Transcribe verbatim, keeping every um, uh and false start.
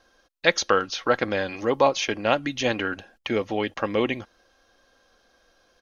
Experts recommend robots should not be gendered to avoid promoting